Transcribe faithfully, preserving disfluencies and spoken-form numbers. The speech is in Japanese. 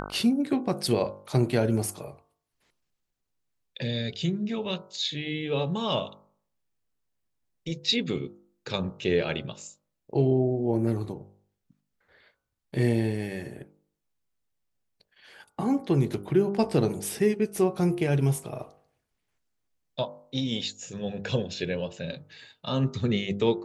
金魚鉢は関係ありますか？えー金魚鉢はまあ、一部関係あります。おー、なるほど。えー、アントニーとクレオパトラの性別は関係ありますか？あ、いい質問かもしれません。アントニーと